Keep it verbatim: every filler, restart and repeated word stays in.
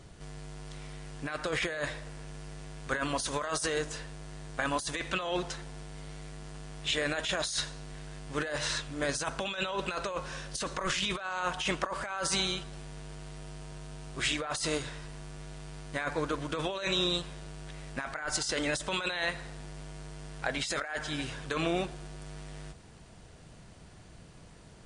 na to, že budeme moct vorazit, budeme moct vypnout, že na čas budeme zapomenout na to, co prožívá, čím prochází, užívá si nějakou dobu dovolený, na práci se ani nevzpomene a když se vrátí domů,